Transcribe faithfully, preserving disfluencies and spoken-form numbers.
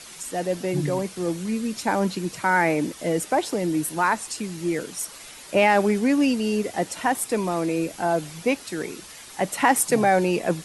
that have been going through a really challenging time, especially in these last two years. And we really need a testimony of victory, a testimony of